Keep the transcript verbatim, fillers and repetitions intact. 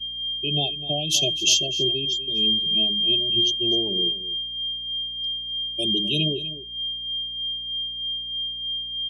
Did not Christ have to suffer these things and enter his glory? And beginning with